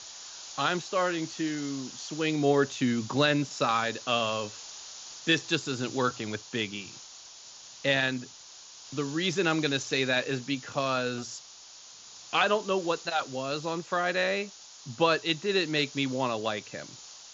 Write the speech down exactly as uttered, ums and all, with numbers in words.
I'm starting to swing more to Glenn's side of this just isn't working with Big E. And the reason I'm going to say that is because I don't know what that was on Friday, but it didn't make me want to like him.